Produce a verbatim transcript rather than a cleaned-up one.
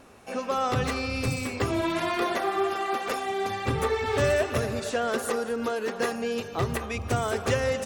Mahishasura Mardini Ambika Jai